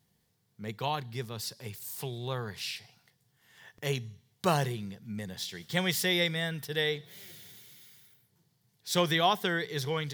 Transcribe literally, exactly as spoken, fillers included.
May God give us a flourishing, a budding ministry. Can we say amen today? So the author is going to